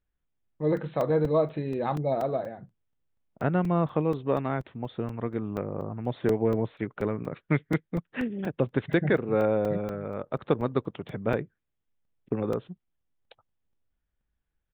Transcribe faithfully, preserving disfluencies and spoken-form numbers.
بقول لك السعودية دلوقتي عاملة قلق يعني. انا ما خلاص بقى، انا قاعد في مصر، انا راجل، انا مصري وابويا مصري والكلام ده. طب تفتكر آه، اكتر مادة كنت بتحبها ايه في المدرسة؟